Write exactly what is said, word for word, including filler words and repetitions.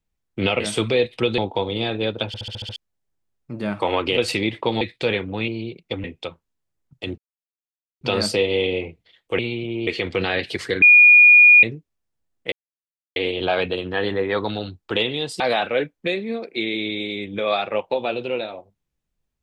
No Ya, súper prote- como comida de otras, ya, como que recibir como victoria muy lento. ya, Entonces, por ahí, por ejemplo, una vez que fui al eh, la veterinaria le dio como un premio, así, agarró el premio y lo arrojó para el otro lado.